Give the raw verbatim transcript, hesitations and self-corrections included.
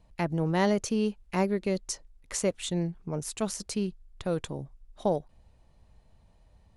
abnormality, aggregate, exception, monstrosity, total, whole.